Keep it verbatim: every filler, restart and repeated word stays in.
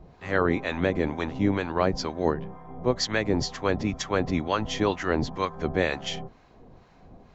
Harry and Meghan win Human Rights Award, books Meghan's twenty twenty-one children's book The Bench.